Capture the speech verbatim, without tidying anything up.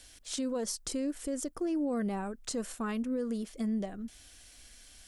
She was too physically worn out to find relief in them.